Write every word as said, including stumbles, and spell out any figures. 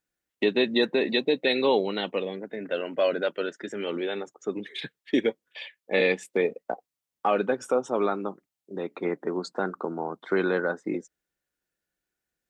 Yo te yo te yo te tengo una, perdón que te interrumpa ahorita, pero es que se me olvidan las cosas muy rápido. Este, a ahorita que estabas hablando de que te gustan como thriller así